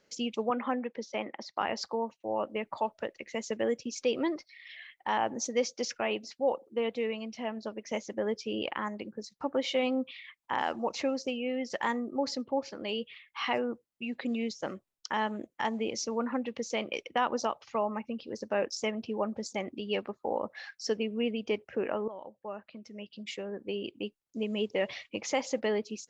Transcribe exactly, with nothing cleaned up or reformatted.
received a one hundred percent Aspire score for their corporate accessibility statement. Um, so this describes what they're doing in terms of accessibility and inclusive publishing, uh, what tools they use, and most importantly, how you can use them. Um, and the, so one hundred percent, that was up from, I think it was about seventy-one percent the year before. So they really did put a lot of work into making sure that they, they, they made their accessibility